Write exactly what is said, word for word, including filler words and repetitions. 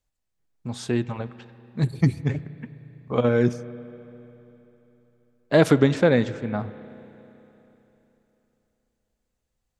Não sei, não lembro. Mas. É, foi bem diferente o final.